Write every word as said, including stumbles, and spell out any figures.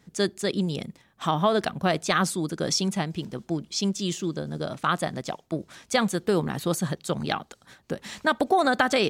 这这一年好好的赶快加速这个新产品的步新技术的那个发展的脚步，这样子对我们来说是很重要的。对，那不过呢，大家也